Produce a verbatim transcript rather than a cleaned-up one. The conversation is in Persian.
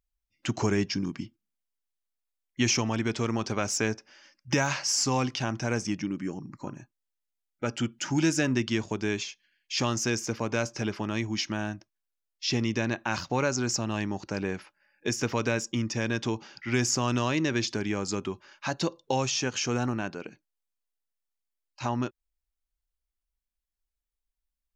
تو کره جنوبی. یه شمالی به طور متوسط ده سال کمتر از یه جنوبی عمر میکنه و تو طول زندگی خودش شانس استفاده از تلفن‌های هوشمند، شنیدن اخبار از رسانه‌های مختلف، استفاده از اینترنت و رسانه‌های نوشتاری آزاد و حتی عاشق شدن رو نداره. تمام